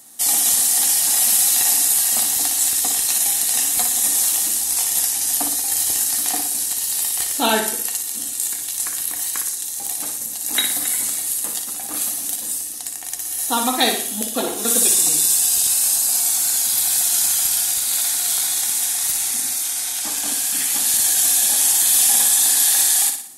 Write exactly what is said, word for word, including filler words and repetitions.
Salt. సామకాయ ముక్కలు ఉడకబెట్టుకుంది.